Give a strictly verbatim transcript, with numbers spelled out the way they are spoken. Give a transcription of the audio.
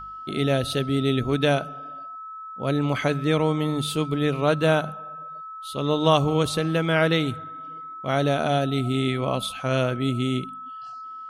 إلى سبيل الهدى والمحذر من سبل الردى، صلى الله وسلم عليه وعلى آله وأصحابه